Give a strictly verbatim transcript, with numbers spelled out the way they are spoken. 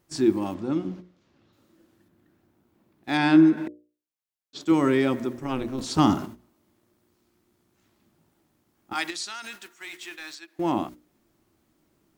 of them, and the story of the prodigal son. I decided to preach it as it was.